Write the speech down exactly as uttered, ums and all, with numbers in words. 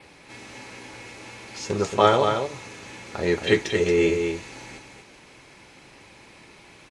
Send the file. I have picked a